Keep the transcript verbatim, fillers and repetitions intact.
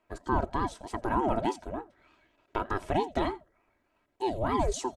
Está mortal, o sea, para un mordisco, ¿no? Papa frita, igual en su